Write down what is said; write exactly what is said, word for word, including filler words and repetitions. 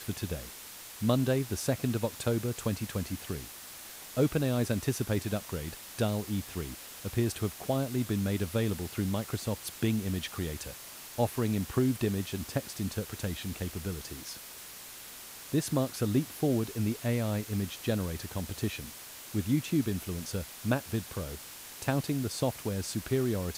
for today, Monday, the second of October twenty twenty-three. OpenAI's anticipated upgrade, D A L L E three, appears to have quietly been made available through Microsoft's Bing Image Creator, offering improved image and text interpretation capabilities. This marks a leap forward in the A I image generator competition, with YouTube influencer MattVidPro touting the software's superiority